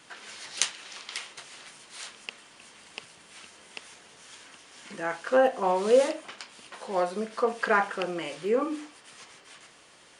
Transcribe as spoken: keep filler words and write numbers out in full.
Dakle, ovo je Kozmikov Crackle Medium.